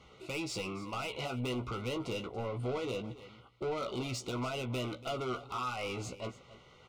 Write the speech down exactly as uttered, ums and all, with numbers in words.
facing might have been prevented or avoided, or at least there might have been other eyes and